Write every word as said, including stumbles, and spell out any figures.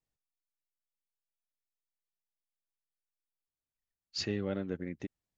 Sí, bueno, en definitiva.